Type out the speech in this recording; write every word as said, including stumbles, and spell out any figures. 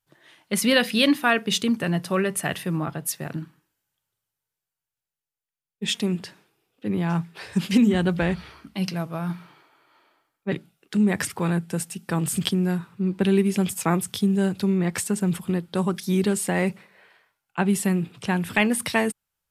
Es wird auf jeden Fall bestimmt eine tolle Zeit für Moritz werden. Bestimmt. Bin ja, bin ja dabei. Ich glaube auch. Weil du merkst gar nicht, dass die ganzen Kinder, bei der Levi sind es zwanzig Kinder, du merkst das einfach nicht. Da hat jeder sein, auch wie sein kleinen Freundeskreis.